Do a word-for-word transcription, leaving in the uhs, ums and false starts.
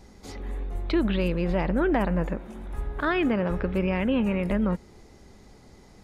To gravies ആയിരുന്നു ഉണ്ടായിരുന്നത്. ആ ഇന്നലെ നമുക്ക് ബിരിയാണി എങ്ങനെയുണ്ടെന്ന് നോക്കാം.